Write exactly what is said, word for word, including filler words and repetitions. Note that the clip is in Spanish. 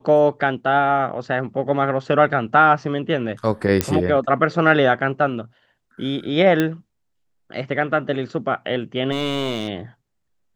poco canta, o sea, es un poco más grosero al cantar, ¿sí me entiendes? Ok, sí. Como que otra personalidad cantando. Y, y él, este cantante Lil Supa, él tiene,